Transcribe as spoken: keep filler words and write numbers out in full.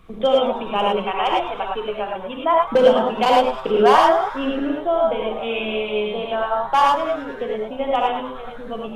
Todos los hospitales de Canarias, en las Islas Canarias, de los hospitales privados, incluso de, eh, de los padres que deciden dar a niños en su domicilio.